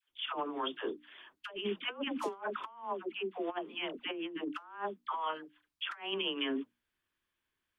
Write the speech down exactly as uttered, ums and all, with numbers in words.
show him more soup. But he's taking a lot of calls of people wanting him, his advice on training and